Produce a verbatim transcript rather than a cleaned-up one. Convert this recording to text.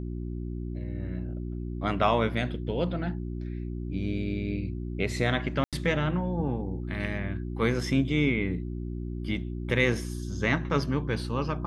é, andar o evento todo, né? E esse ano aqui estão esperando é, coisa assim de, de trezentas mil pessoas a